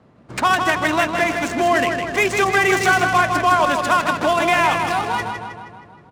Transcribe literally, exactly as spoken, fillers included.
Contact me left base this morning! V two radio silent by tomorrow, there's talk of pulling out!